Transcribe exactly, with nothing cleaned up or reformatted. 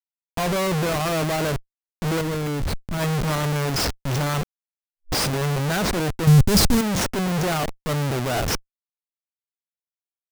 Although there are a lot of really crime dramas, genres, and that sort of thing, this one stands out from the rest.